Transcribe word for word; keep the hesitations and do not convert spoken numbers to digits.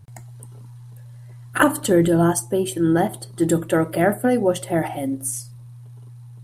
After the last patient left, the doctor carefully washed her hands.